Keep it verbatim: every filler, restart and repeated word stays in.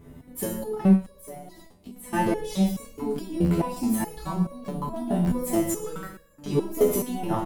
zirka ein Prozent. Die Zahl der Beschäftigten ging im gleichen Zeitraum um null Komma neun Prozent zurück. Die Umsätze gingen auf